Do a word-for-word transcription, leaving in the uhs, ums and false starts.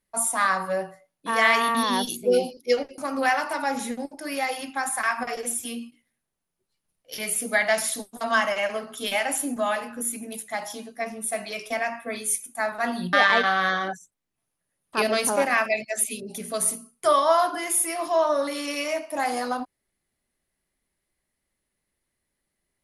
passava. E ah, aí, eu, eu, quando ela estava junto, e aí passava esse, esse guarda-chuva amarelo, que era simbólico, significativo, que a gente sabia que era a Tracy que estava ali. Mas eu não esperava ainda assim, que fosse todo esse rolê para ela